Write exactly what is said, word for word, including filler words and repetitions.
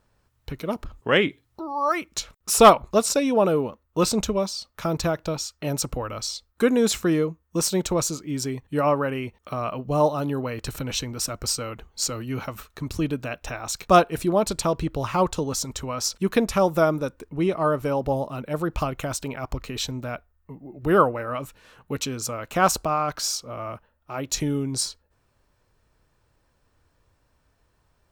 pick it up. Great. Great. So let's say you want to listen to us, contact us, and support us. Good news for you. Listening to us is easy. You're already uh, well on your way to finishing this episode, so you have completed that task. But if you want to tell people how to listen to us, you can tell them that we are available on every podcasting application that we're aware of, which is uh, CastBox, uh, iTunes,